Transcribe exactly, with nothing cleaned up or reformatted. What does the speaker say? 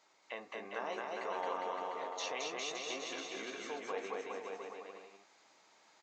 And the night gone had changed into a beautiful wedding.